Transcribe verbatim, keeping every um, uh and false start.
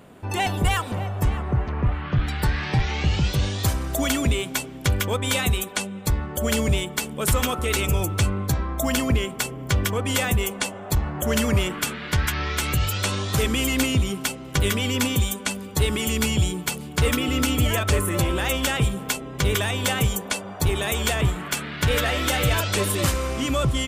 Tell them. Kunyune, Obiane, Kunyune, Osomo Kedengo. Kunyune, Obiane, Kunyune. Emily Mili, Emily Mili, Emily Mili, Emily Mili a pese Elai Lai, Elai Lai, Elai Lai, Elai Lai a pese Imoki.